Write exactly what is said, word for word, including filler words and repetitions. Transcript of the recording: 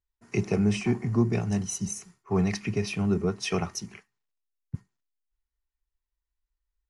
est à Monsieur Ugo Bernalicis, pour une explication de vote sur l'article.